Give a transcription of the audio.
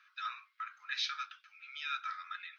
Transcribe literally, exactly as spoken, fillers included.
portal per conèixer la toponímia de Tagamanent.